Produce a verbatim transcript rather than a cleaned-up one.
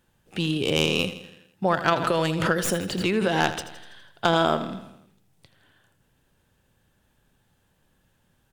be a more outgoing person to do that. Um,